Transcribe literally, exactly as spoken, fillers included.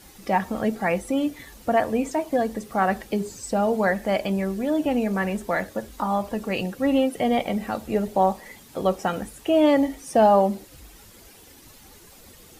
definitely pricey, but at least I feel like this product is so worth it, and you're really getting your money's worth with all of the great ingredients in it and how beautiful it looks on the skin. So